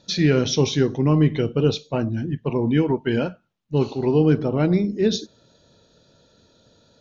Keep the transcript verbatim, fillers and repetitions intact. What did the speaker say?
La importància socioeconòmica per a Espanya i per a la Unió Europea del corredor mediterrani és important.